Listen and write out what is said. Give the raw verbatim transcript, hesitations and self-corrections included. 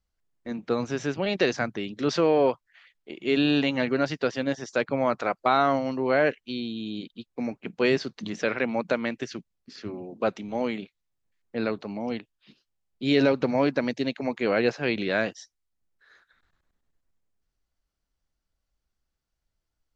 Entonces es muy interesante. Incluso eh, él en algunas situaciones está como atrapado en un lugar y, y como que puedes utilizar remotamente su, su batimóvil, el automóvil. Y el automóvil también tiene como que varias habilidades.